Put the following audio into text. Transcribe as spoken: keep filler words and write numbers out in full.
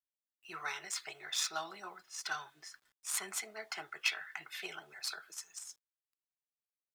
He ran his fingers slowly over the stones, sensing their temperature and feeling their surfaces.